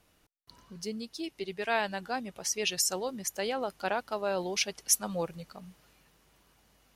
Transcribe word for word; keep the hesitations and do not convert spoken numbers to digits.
В деннике, перебирая ногами по свежей соломе, стояла караковая лошадь с намордником.